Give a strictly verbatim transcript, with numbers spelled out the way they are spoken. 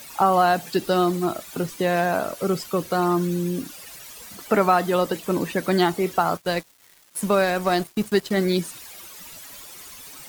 ale přitom prostě Rusko tam provádělo teď už jako nějaký pátek svoje vojenské cvičení